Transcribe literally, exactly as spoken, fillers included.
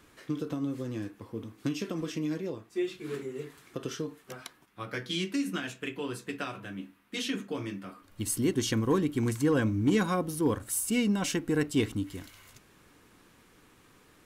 Ну, это оно и воняет, походу. А ничего там больше не горело? Свечки горели. Потушил? Да. А какие ты знаешь приколы с петардами? Пиши в комментах. И в следующем ролике мы сделаем мега обзор всей нашей пиротехники.